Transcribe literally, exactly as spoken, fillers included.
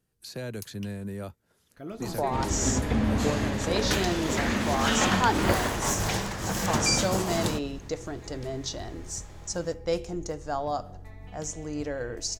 säädöksineen ja across organizations, across continents, across so many different dimensions, so that they can develop as leaders